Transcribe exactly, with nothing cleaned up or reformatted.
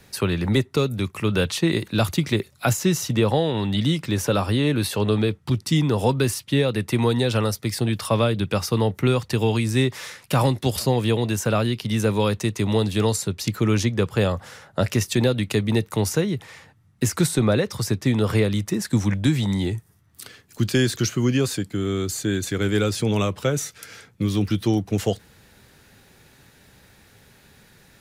sur les, les méthodes de Claude Hatché. L'article est assez sidérant. On y lit que les salariés le surnommaient Poutine, Robespierre, des témoignages à l'inspection du travail de personnes en pleurs, terrorisées. quarante pour cent environ des salariés qui disent avoir été témoins de violences psychologiques d'après un, un questionnaire du cabinet de conseil. Est-ce que ce mal-être, c'était une réalité ? Est-ce que vous le deviniez ? Écoutez, ce que je peux vous dire, c'est que ces, ces révélations dans la presse nous ont plutôt confortés